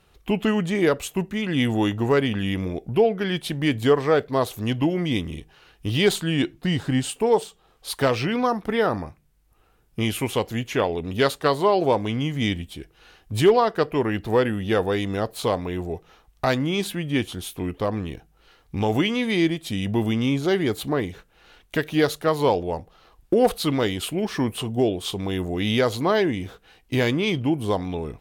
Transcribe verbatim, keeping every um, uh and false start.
Тут иудеи обступили его и говорили ему: «Долго ли тебе держать нас в недоумении? Если ты Христос, скажи нам прямо». Иисус отвечал им: «Я сказал вам, и не верите. Дела, которые творю я во имя Отца моего, они свидетельствуют о мне. Но вы не верите, ибо вы не из овец моих. Как я сказал вам, овцы мои слушаются голоса моего, и я знаю их, и они идут за мною.